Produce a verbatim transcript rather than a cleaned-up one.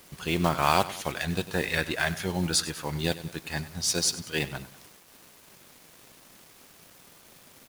Im Bremer Rat vollendete er die Einführung des reformierten Bekenntnisses in Bremen.